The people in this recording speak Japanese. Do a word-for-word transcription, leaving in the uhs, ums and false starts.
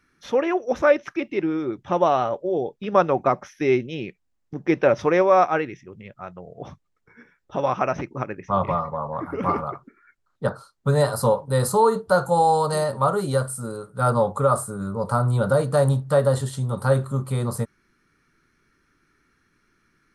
それを押さえつけてるパワーを今の学生に向けたら、それはあれですよね。あの、パワハラセクハラですまあよね。まあまあまあ、パワハラ。いや、これね、そう。で、そういった、こうね、悪いやつがのクラスの担任は大体日体大出身の体育系の先